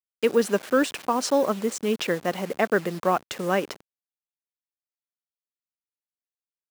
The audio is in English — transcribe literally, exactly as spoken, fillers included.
It was the first fossil of this nature that had ever been brought to light.